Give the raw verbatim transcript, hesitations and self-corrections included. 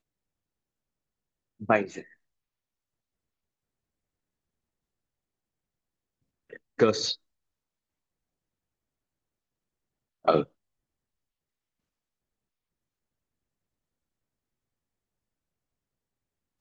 Amazing. Cơ. Ừ.